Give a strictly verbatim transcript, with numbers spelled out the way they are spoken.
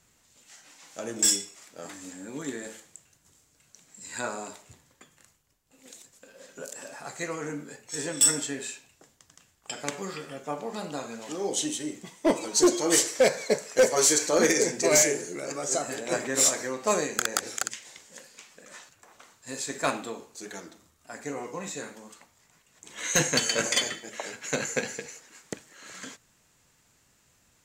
Alle Muni. Ja. Muni. Ja. Aquello es en francés. La calposa anda que no. No, sí, sí. El francés está bien. El francés está bien. Aquello está bien. Ese canto. Ese canto. Aquello lo conocíamos.